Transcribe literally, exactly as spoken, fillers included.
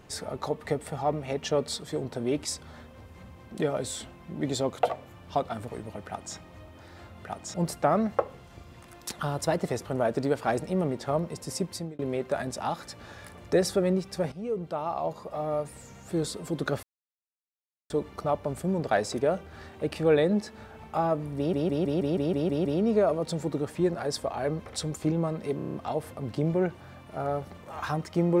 Kopfköpfe haben, Headshots für unterwegs. Ja, es, wie gesagt, hat einfach überall Platz. Platz. Und dann, äh, zweite Festbrennweite, die wir auf Reisen immer mit haben, ist die siebzehn Millimeter eins Komma acht. Das verwende ich zwar hier und da auch äh, fürs Fotografieren, so knapp am fünfunddreißiger. Äquivalent äh, we we we we we we weniger, aber zum Fotografieren als vor allem zum Filmen eben auf am Gimbal, äh, Handgimbal.